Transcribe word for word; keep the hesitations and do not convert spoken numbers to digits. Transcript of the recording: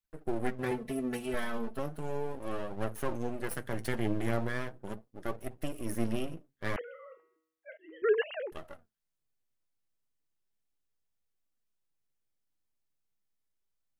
Covid nineteen नहीं आया होता तो वर्क फ्रॉम होम जैसा कल्चर इंडिया में बहुत मतलब इतनी इजीली पता।